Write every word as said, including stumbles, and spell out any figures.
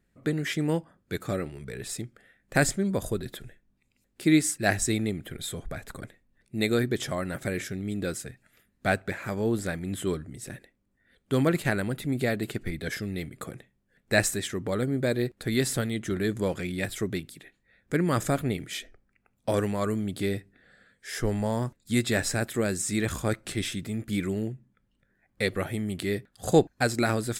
بنوشیم و به کارمون برسیم. تصمیم با خودتونه. کریس لحظه‌ای نمیتونه صحبت کنه. نگاهی به چهار نفرشون میندازه. بعد به هوا و زمین ظلم میزنه. دنبال کلماتی میگرده که پیداشون نمیکنه. دستش رو بالا میبره تا یه ثانیه جلوی واقعیت رو بگیره. ولی موفق نمیشه. آروم آروم میگه شما یه جسد رو از زیر خاک کشیدین بیرون؟ ابراهیم میگه خب از لحاظ